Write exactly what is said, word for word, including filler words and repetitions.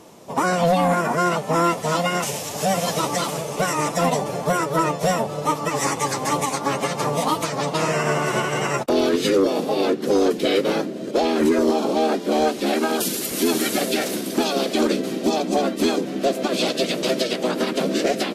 you a hardcore gamer? Are you a hardcore gamer? You can get Call of Duty World War Two. It's my